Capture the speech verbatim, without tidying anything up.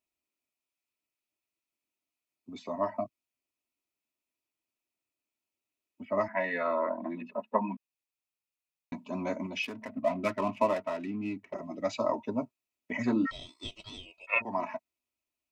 بصراحة بصراحة هي يعني في أفكار إن إن الشركة تبقى عندها كمان فرع تعليمي كمدرسة أو كده، بحيث ال يتفرّجوا على ح